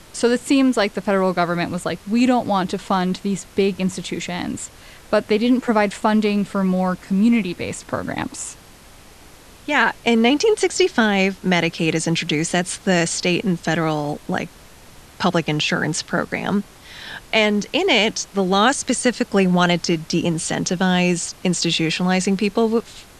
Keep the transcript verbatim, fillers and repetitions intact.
So this seems like the federal government was like, we don't want to fund these big institutions, but they didn't provide funding for more community-based programs. Yeah, in nineteen sixty-five, Medicaid is introduced. That's the state and federal, like, public insurance program. And in it, the law specifically wanted to de-incentivize institutionalizing people